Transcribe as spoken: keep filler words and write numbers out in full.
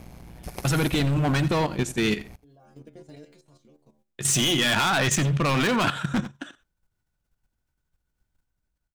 Vas a ver que en un momento, este... La gente pensaría de que estás loco. Sí, ajá, ese es el problema.